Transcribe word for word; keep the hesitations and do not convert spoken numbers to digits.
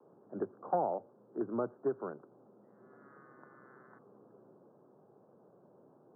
and its call is much different.